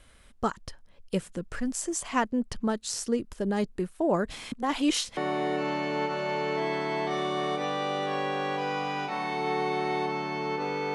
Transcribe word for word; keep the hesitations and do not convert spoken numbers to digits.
But if the princess hadn't much sleep the night before, that he sh-